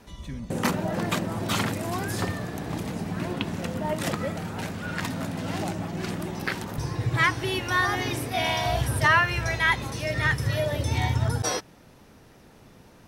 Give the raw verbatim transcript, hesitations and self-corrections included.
Happy Mother's Day! Sorry we're not, you're not feeling